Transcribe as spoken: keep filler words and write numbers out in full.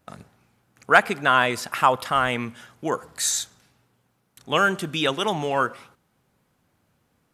Recognize how time works. Learn to be a little more